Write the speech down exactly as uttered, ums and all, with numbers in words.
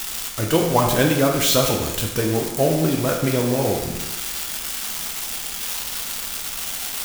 I don't want any other settlement if they will only let me alone.